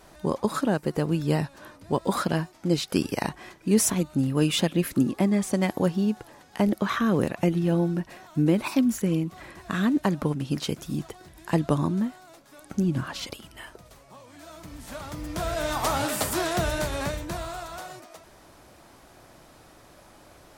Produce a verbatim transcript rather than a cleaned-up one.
وأخرى بدوية وأخرى نجدية. يسعدني ويشرفني أنا سناء وهيب أن أحاور اليوم من حمزين عن ألبومه الجديد ألبوم اثنين وعشرين.